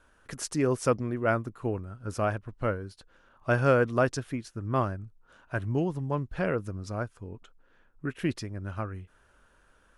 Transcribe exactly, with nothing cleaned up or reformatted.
could steal suddenly round the corner, as I had proposed, I heard lighter feet than mine, and more than one pair of them, as I thought, retreating in a hurry.